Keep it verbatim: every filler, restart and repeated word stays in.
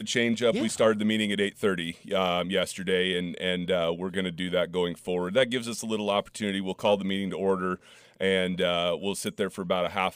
the change up. Yeah. We started the meeting at eight thirty um, yesterday, and, and uh, we're going to do that going forward. That gives us a little opportunity. We'll call the meeting to order, and uh, we'll sit there for about a half